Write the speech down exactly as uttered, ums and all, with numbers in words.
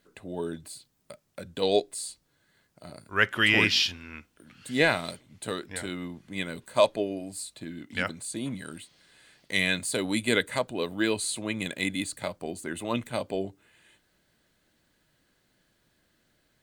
towards adults, uh, recreation. Towards, yeah, to yeah. to you know couples, to yeah. even seniors, and so we get a couple of real swinging eighties couples. There's one couple